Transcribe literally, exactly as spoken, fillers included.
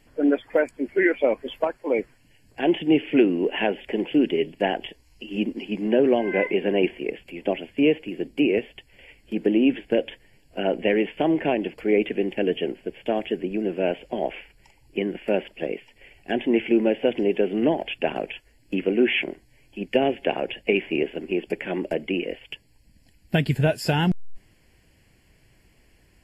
in this question to yourself, respectfully. Antony Flew has concluded that he, he no longer is an atheist. He's not a theist, he's a deist. He believes that uh, there is some kind of creative intelligence that started the universe off in the first place. Antony Flew most certainly does not doubt evolution. He does doubt atheism. He has become a deist. Thank you for that, Sam.